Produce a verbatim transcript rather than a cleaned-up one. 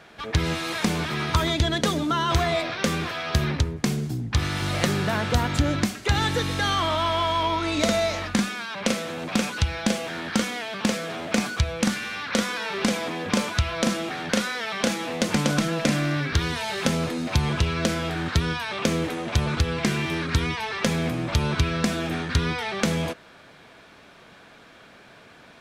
Are you gonna go my way? And I got to, got to know, yeah.